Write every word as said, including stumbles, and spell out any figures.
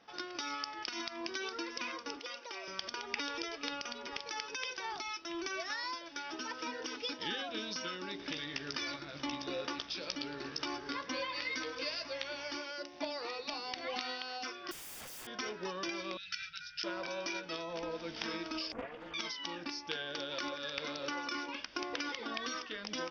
It is very clear why we love each other. We've been together for a long while. The world is traveling all the great travelers' footsteps. We can go